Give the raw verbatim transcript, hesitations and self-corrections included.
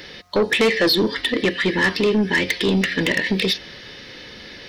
Oakley versuchte, ihr Privatleben weitgehend von der Öffentlichkeit